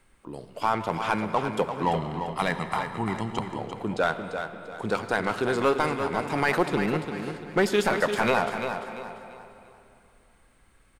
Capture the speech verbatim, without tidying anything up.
ลงความสัมพันธ์ต้องจบลงอะไรต่างๆพวกนี้ต้องจบลงคุณจะคุณจะเข้าใจมากขึ้นในเรื่องตั้งถามว่าทำไมเขาถึงไม่ซื่อสัตย์กับฉันล่ะ